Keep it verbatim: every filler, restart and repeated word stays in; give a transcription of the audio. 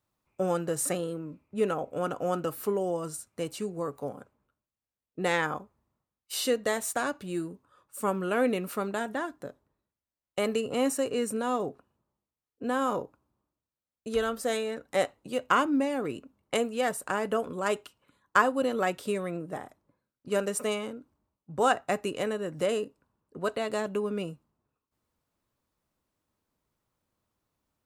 on the same, you know, on, on the floors that you work on. Now, should that stop you from learning from that doctor? And the answer is no. No. You know what I'm saying? I'm married. And yes, I don't like, I wouldn't like hearing that. You understand? But at the end of the day, what that got to do with me?